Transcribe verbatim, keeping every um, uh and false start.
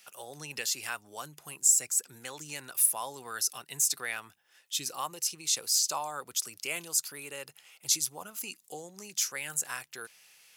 Not only does she have one point six million followers on Instagram, she's on the T V show Star, which Lee Daniels created, and she's one of the only trans actors